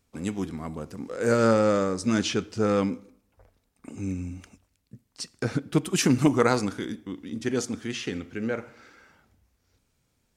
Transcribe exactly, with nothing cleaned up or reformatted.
Не будем об этом. Значит, тут очень много разных интересных вещей. Например,